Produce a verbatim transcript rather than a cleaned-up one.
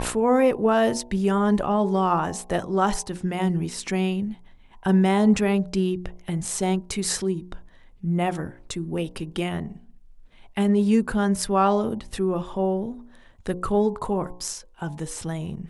For it was beyond all laws that lust of man restrain. A man drank deep and sank to sleep, never to wake again. And the Yukon swallowed through a hole the cold corpse of the slain.